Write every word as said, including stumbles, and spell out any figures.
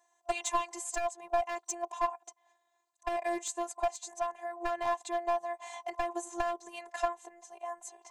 Are you trying to startle me by acting a part? I urged those questions on her one after another, and I was loudly and confidently answered.